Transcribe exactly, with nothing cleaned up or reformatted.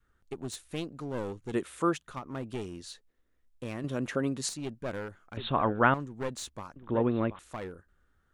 It was faint glow that at first caught my gaze, and on turning to see it better, I saw a round red spot glowing like fire.